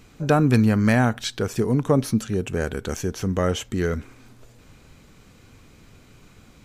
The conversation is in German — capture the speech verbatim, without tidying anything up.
Dann, wenn ihr merkt, dass ihr unkonzentriert werdet, dass ihr zum Beispiel